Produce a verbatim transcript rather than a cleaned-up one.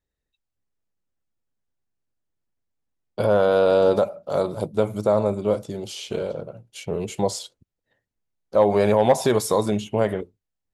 آه لا، الهداف بتاعنا دلوقتي مش آه مش مش مصري. او يعني هو مصري بس قصدي مش مهاجم.